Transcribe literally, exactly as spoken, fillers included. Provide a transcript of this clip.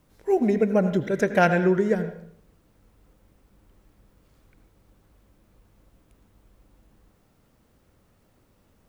พรุ่งนี้เป็นวันหยุดราชการนะรู้หรือยัง